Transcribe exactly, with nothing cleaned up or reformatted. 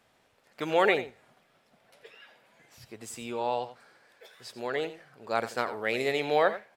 Good morning. It's good to see you all this morning. I'm glad it's not raining anymore.